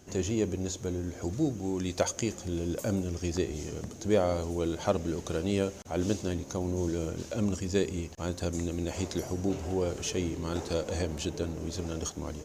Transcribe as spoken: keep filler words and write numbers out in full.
استراتيجية بالنسبة للحبوب ولتحقيق الأمن الغذائي. بالطبيعة هو الحرب الأوكرانية علمتنا لكونه الأمن الغذائي معناتها من ناحية الحبوب هو شيء معناتها أهم جدا ويلزمنا نخدموا عليه.